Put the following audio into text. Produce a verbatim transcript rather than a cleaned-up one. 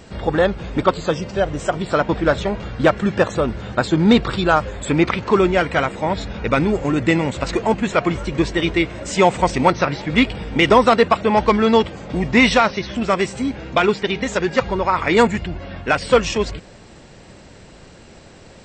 problème, mais quand il s'agit de faire des services à la population, il n'y a plus personne. Ben, ce mépris-là, ce mépris colonial qu'a la France, eh ben nous, on le dénonce. Parce qu'en plus, la politique d'austérité, si en France, c'est moins de services publics, mais dans un département comme le nôtre, où déjà c'est sous-investi, ben, l'austérité, ça veut dire qu'on n'aura rien du tout. La seule chose qui...